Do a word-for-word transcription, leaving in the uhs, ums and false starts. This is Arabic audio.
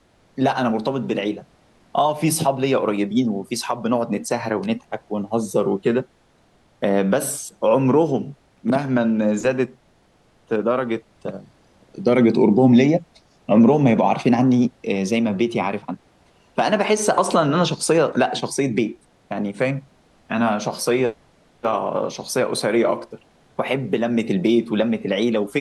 لا، انا مرتبط بالعيله. اه، في صحاب ليا قريبين، وفي صحاب بنقعد نتساهر ونضحك ونهزر وكده. آه، بس عمرهم مهما زادت درجه درجه قربهم ليا، عمرهم ما يبقوا عارفين عني آه، زي ما بيتي عارف عني. فانا بحس اصلا ان انا شخصيه، لا، شخصيه بيت، يعني فاهم. انا شخصيه شخصيه اسريه اكتر، واحب لمه البيت ولمه العيله